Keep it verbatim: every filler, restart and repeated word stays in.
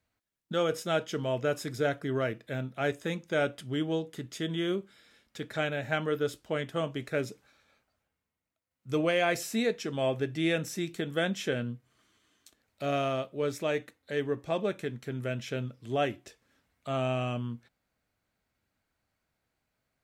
No, it's not, Jamal. That's exactly right. And I think that we will continue to kind of hammer this point home, because the way I see it, Jamal, the D N C convention uh, was like a Republican convention light. Um,